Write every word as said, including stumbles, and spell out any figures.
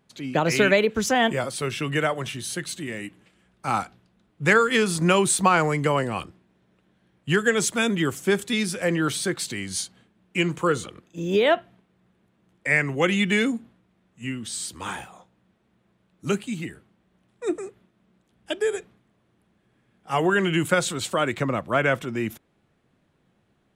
Got to serve eighty percent. Yeah, so she'll get out when she's sixty-eight. Uh, there is no smiling going on. You're going to spend your fifties and your sixties in prison. Yep. And what do you do? You smile. Looky here. I did it. Uh, we're going to do Festivus Friday coming up right after the...